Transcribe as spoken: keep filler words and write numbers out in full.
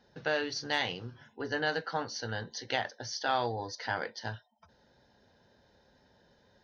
Bo's name with another consonant to get a Star Wars character.